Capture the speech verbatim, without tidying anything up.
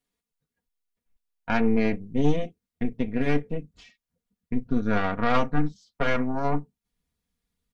and be integrated into the router's firewall